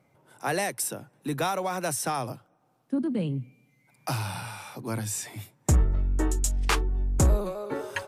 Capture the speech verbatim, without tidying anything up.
Alexa, ligar o ar da sala. Tudo bem. Ah, agora sim.